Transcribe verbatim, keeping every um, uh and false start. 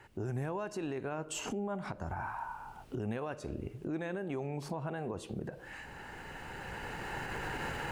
은혜와 진리가 충만하더라. 은혜와 진리. 은혜는 용서하는 것입니다.